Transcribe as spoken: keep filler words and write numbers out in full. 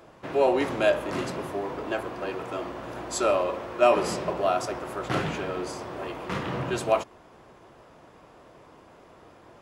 Well, we've met Phineas before, but never played with them. So that was a blast, like the first couple shows, like just watching.